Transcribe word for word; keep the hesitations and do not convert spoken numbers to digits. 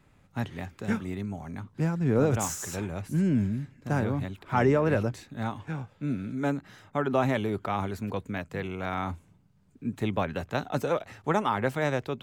Herlighet, det ja. blir i morgen, ja. Ja, det gjør det. Da braker det løs. Mm, det, det er jo helt helg allerede. Ja. ja. Mm, men har du da hele uka har liksom gått med til, uh, til bare dette? Altså, hvordan er det? For jeg vet jo at